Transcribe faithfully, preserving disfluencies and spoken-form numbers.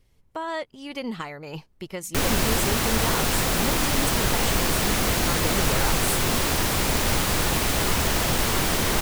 But you didn't hire me because you didn't use LinkedIn Jobs. LinkedIn's professionals you can't find anywhere else.